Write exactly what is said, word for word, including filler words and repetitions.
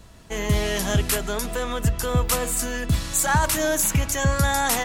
हर कदम पे मुझको बस साथ उसके चलना है।